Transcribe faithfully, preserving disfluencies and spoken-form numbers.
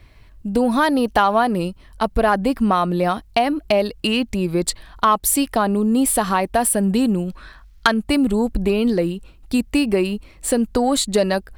ਦੋਹਾਂ ਨੇਤਾਵਾਂ ਨੇ ਅਪਰਾਧਿਕ ਮਾਮਲਿਆਂ ਐੱਮ ਐੱਲ ਏ ਟੀ ਵਿੱਚ ਆਪਸੀ ਕਾਨੂੰਨੀ ਸਹਾਇਤਾ ਸੰਧੀ ਨੂੰ ਅੰਤਿਮ ਰੂਪ ਦੇਣ ਲਈ ਕੀਤੀ ਗਈ ਸੰਤੋਸ਼ਜਨਕ